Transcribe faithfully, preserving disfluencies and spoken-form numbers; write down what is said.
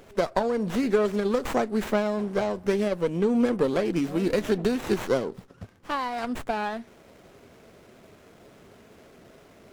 the O M G girls, and it looks like we found out they have a new member. Ladies, will you introduce yourself? Hi, I'm Star.